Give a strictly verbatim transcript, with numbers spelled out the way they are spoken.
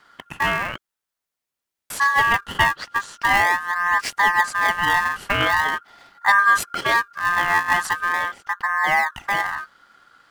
So he approached the stone in which there was never any fire, and was killed in the rivers of Ruth and Europe there.